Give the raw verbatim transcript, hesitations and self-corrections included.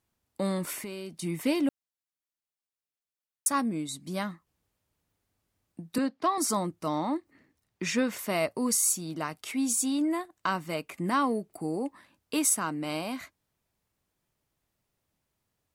On fait du vélo. S'amuse bien. De temps en temps, je fais aussi la cuisine avec Naoko et sa mère.